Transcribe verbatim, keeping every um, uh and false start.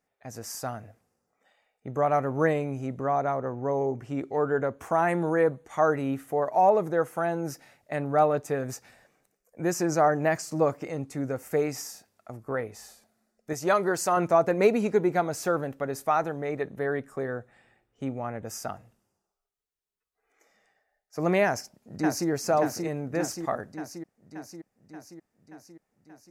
as a son. He brought out a ring, he brought out a robe, he ordered a prime rib party for all of their friends and relatives. This is our next look into the face of grace. This younger son thought that maybe he could become a servant, but his father made it very clear he wanted a son. So let me ask, do you see yourselves in this part?